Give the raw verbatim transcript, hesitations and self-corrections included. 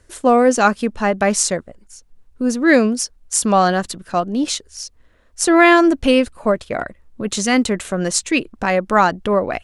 The floor is occupied by servants, whose rooms, small enough to be called niches, surround the paved courtyard, which is entered from the street by a broad doorway.